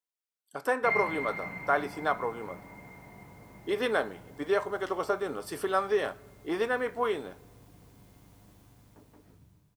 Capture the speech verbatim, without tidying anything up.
Αυτά είναι τα προβλήματα, τα αληθινά προβλήματα. Η δύναμη, επειδή έχουμε και τον Κωνσταντίνο, στη Φιλανδία, η δύναμη πού είναι?